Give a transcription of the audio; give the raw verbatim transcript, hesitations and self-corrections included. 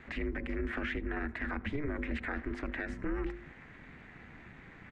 Team beginnt, verschiedene Therapiemöglichkeiten zu testen.